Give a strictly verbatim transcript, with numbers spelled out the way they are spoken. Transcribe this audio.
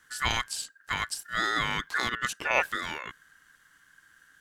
So that's, that's the uh, cannabis coffee.